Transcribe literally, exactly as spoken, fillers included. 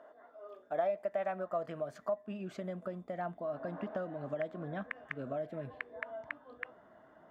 Ở đây cái Telegram yêu cầu thì mọi người sẽ copy username kênh Telegram của kênh Twitter mọi người vào đây cho mình nhá, gửi vào đây cho mình.